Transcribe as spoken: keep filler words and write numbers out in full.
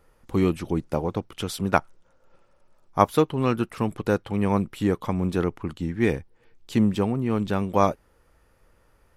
보여주고 있다고 덧붙였습니다. 앞서 도널드 트럼프 대통령은 비핵화 문제를 풀기 위해 김정은 위원장과